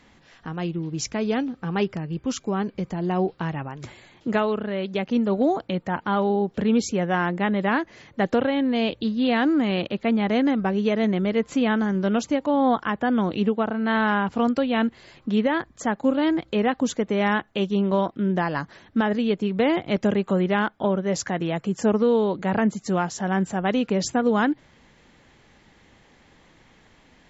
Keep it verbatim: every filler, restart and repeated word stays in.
Amairu Bizkaian, hamaika Gipuzkoan eta lau Araban. Gaur eh, jakin dugu eta hau primizia da ganera, datorren eh, hilean eh, ekainaren bagilaren emeretzian Donostiako Atano hirugarrena frontoian gida txakurren erakusketea egingo dala. Madriletik be etorriko dira ordezkariak. Hitzordu garrantzitsua zalantza barik estatuan